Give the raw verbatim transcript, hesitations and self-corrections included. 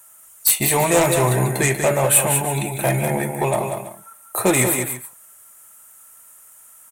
其中酿酒人队搬到圣路易改名为布朗，克里夫